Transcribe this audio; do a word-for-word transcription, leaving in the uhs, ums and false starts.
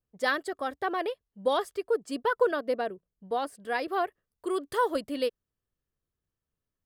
ଯାଞ୍ଚକର୍ତ୍ତାମାନେ ବସ୍‌ଟିକୁ ଯିବାକୁ ନଦେବାରୁ bus driver କ୍ରୁଦ୍ଧ ହୋଇଥିଲେ।